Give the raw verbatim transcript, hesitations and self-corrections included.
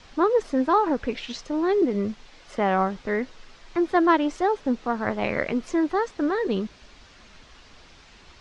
"Mamma sends all her pictures to London," said Arthur, "and somebody sells them for her there, and sends us the money."